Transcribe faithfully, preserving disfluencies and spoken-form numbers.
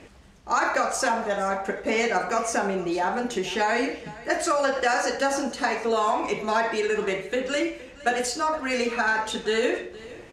I've got some that I've prepared. I've got some in the oven to show you. That's all it does. It doesn't take long. It might be a little bit fiddly, but it's not really hard to do.